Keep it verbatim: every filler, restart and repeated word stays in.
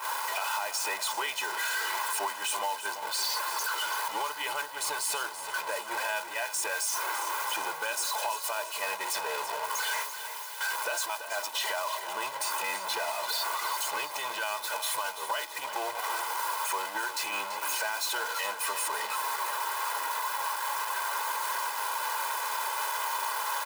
A high-stakes wager for your small business. You want to be one hundred percent certain that you have the access to the best qualified candidates available. That's why I have to check out LinkedIn Jobs. LinkedIn Jobs helps find the right people for your team faster and for free.